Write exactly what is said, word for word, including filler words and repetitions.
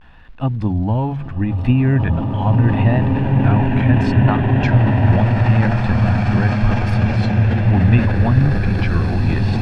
Of the loved, revered, and honored head, thou canst not turn one hair to thy dread purposes, or make one feature odious